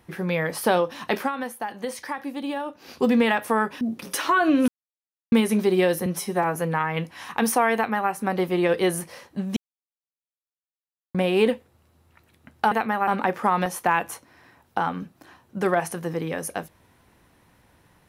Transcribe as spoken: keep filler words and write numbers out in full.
premiere. So I promise that this crappy video will be made up for tons of amazing videos in two thousand nine. I'm sorry that my last Monday video is the made. Uh, that my um, I promise that um, the rest of the videos of